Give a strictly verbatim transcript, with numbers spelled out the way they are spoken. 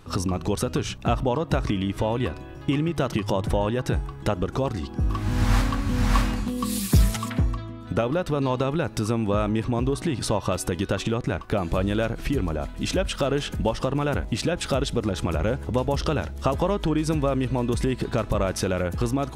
xizmat ko'rsatish, axborot tahliliy faoliyat, ilmiy tadqiqot faoliyati, tadbirkorlik. Davlat va nodavlat tizim va mehmondo'stlik sohasidagi tashkilotlar, kompaniyalar, firmalar, ishlab chiqarish boshqarmalari, ishlab chiqarish birlashmalari va boshqalar, xalqaro turizm va mehmondo'stlik korporatsiyalari, xizmat